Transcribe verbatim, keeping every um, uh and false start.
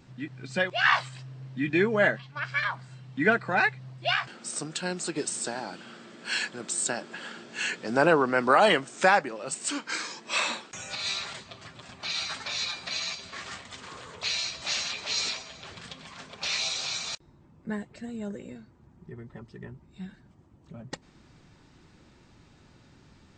You say yes. You do? Where? At my house. You got crack? Yes. Sometimes I get sad and upset, and then I remember I am fabulous. Matt, can I yell at you? You having cramps again? Yeah. Go ahead.